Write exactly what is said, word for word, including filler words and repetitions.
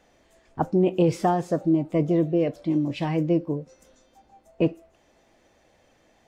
अपने एहसास, अपने तजुर्बे, अपने मुशाहिदे को एक